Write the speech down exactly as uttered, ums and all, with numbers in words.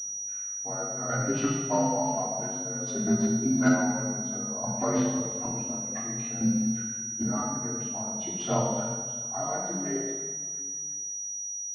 But it's just all about business and it's an email and it's a, a place where it's post notification. You're not going to get response yourself. I like to make